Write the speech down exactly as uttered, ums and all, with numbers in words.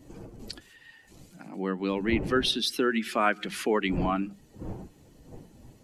uh, where we'll read verses thirty-five to forty-one.